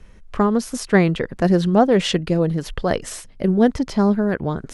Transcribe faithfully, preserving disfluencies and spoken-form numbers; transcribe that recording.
promised the stranger that his mother should go in his place, and went to tell her at once.